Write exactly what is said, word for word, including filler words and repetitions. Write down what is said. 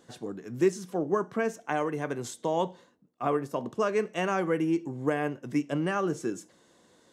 dashboard. This is for WordPress. I already have it installed. I already installed the plugin and I already ran the analysis.